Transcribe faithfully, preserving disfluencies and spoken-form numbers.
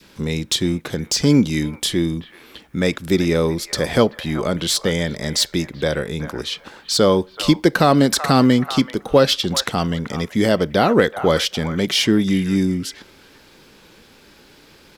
me to continue to make videos to help you understand and speak better English. So keep the comments coming, keep the questions coming, and if you have a direct question, make sure you use